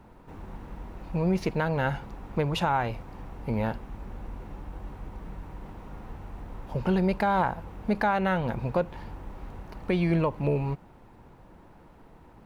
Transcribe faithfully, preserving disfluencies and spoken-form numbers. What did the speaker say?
มึงไม่มีสิทธิ์นั่งนะเป็นผู้ชายอย่างเงี้ยผมก็เลยไม่กล้าไม่กล้านั่งอ่ะผมก็ไปยืนหลบมุม